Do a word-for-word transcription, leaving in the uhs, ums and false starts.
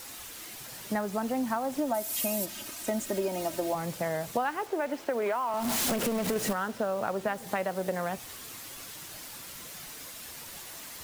And I was wondering, how has your life changed since the beginning of the war on terror? Well, I had to register with y'all. When I came in through Toronto, I was asked if I'd ever been arrested.